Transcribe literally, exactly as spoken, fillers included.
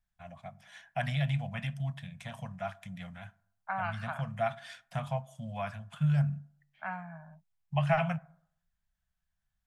อ่าหรอกครับอันนี้อันนี้ผมไม่ได้พูดถึงแค่คนรักอย่างเดียวนะอ่ามันมีทั้งค่ะคนรักทั้งครอบครัวทั้งเพื่อนอ่าบางครั้งมัน